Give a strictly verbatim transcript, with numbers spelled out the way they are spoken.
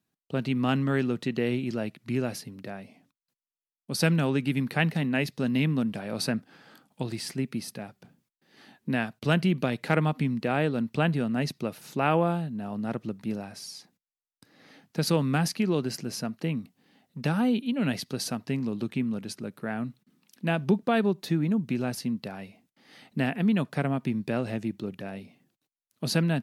Plenty man murray lo today I like bilasim die. Osem na oli give him kind kind nice blanem lun die, osem oli sleepy stap. Na plenty by karamapim die lun plenty o nice bla flower, na o narabla bilas. Tas o maski lo dis la something. Die ino nice bla something lo lookim lo dis la ground. Na book Bible too ino bilasim die. Na emino karamapim bel heavy blo die. Osem na